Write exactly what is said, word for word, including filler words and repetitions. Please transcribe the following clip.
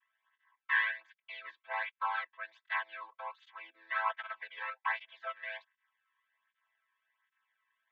And he was played by Prince Daniel of Sweden. Now I got a video, eighties on there.